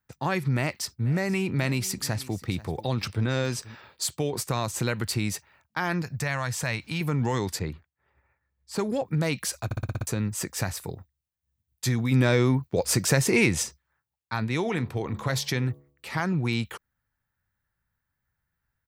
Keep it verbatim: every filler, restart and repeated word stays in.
I've met many, many successful people, entrepreneurs, sports stars, celebrities, and dare I say, even royalty. So what makes a person successful? Do we know what success is? And the all-important question, can we